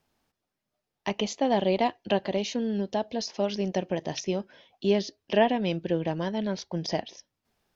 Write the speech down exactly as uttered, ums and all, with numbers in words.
Aquesta darrera requereix un notable esforç d'interpretació i és rarament programada en els concerts.